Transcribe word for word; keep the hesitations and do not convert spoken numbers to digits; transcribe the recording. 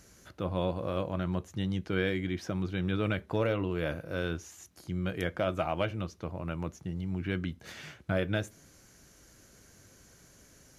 toho onemocnění to je, i když samozřejmě to nekoreluje s tím, jaká závažnost toho onemocnění může být. Na jedné